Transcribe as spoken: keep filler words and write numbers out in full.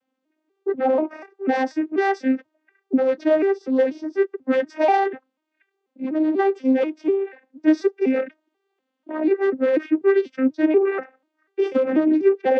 No, massive, massive. Military installations at the Brits had. Even in nineteen eighteen, disappeared. Not even very few British troops anywhere. Even in the U K.